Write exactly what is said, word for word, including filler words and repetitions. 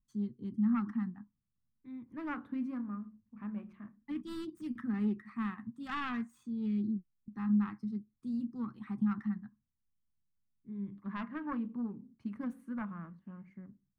其实也挺好看的。嗯，那个推荐吗？我还没看。哎，第一季可以看，第二期一般吧，就是第一部还挺好看的。嗯，我还看过一部皮克斯的，好像像是